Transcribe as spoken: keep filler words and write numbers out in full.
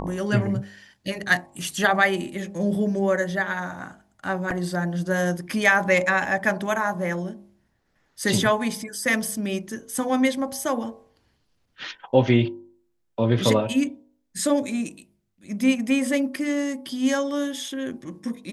Eu lembro-me, Uhum. em- ah, isto já vai, um rumor já há vários anos, de, de que a, Ade- a, a cantora Adele, não sei se já Sim, ouviste, e o Sam Smith são a mesma pessoa. ouvi, ouvi Já- falar. E, são, e, di- dizem que, que eles, eh, porque